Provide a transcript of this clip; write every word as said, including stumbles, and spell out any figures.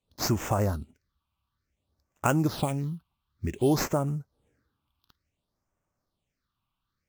zu feiern. Angefangen mit Ostern,